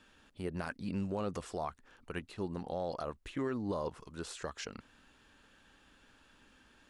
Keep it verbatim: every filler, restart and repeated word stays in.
He had not eaten one of the flock, but had killed them all out of pure love of destruction.